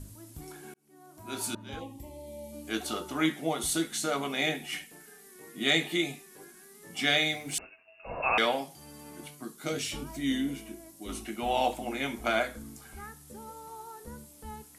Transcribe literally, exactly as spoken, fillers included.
This is it. It's a three point six seven inch Yankee James. It's percussion fused. It was to go off on impact.